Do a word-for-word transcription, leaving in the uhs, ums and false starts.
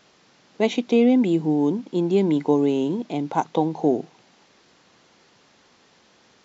Vegetarian Bee Hoon Indian Mee Goreng and Pak Thong Ko